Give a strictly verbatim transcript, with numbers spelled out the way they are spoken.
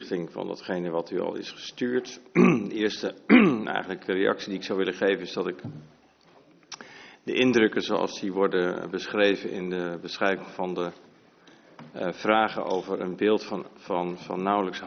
van datgene wat u al is gestuurd. De eerste eigenlijk reactie die ik zou willen geven is dat ik de indrukken zoals die worden beschreven in de beschrijving van de uh, vragen over een beeld van, van, van nauwelijks